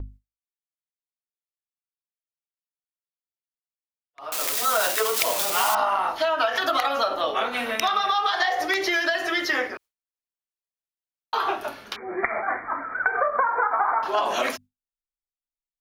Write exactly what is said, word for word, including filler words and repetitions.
태어날 때부터 아 태어날 때도 말하면서 왔다고. 마마 마마 나이스 투 미츠 나이스 투 미츠. 와